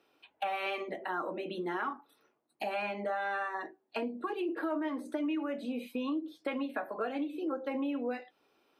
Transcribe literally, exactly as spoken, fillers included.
and uh, or maybe now, and uh, and put in comments. Tell me what you think. Tell me if I forgot anything, or tell me what